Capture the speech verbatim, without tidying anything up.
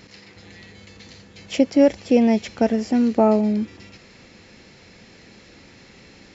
четвертиночка розенбаум.